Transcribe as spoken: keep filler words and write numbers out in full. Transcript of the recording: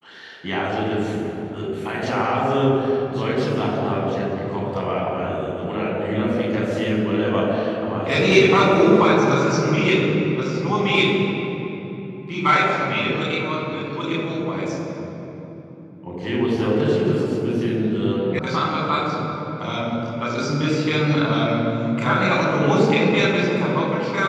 Ja, also jetzt, äh, falscher Hase, solche Sachen habe ich jetzt gekocht, aber aber äh, oder 'n Hühnerfrikassee, whatever. Aber Ja, ne, Ragout meinst du, das ist Mehl. Das ist nur Mehl. Wie Weizenmehl, nur eben äh, nur eben Rohweizen. Okay, wo ist der Unterschied? Das ist 'n bisschen, ähm Ja, ist anders als ähm, das ist 'n bisschen, ähm, kerniger und du musst in dir 'n bisschen Kartoffelstärke